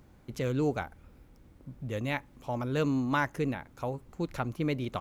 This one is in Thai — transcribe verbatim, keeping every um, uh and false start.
เจอลูกอ่ะเดี๋ยวเนี้ยพอมันเริ่มมากขึ้นอ่ะเขาพูดคำที่ไม่ดีต่อ